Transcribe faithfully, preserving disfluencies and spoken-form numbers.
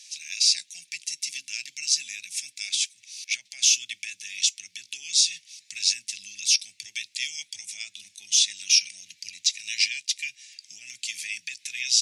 Essa é a competitividade brasileira, é fantástico. Já passou de B dez para B doze, o presidente Lula se comprometeu, aprovado no Conselho Nacional de Política Energética, o ano que vem B treze.